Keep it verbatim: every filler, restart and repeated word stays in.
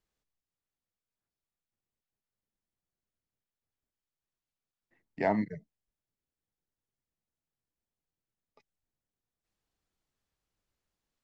يا عم،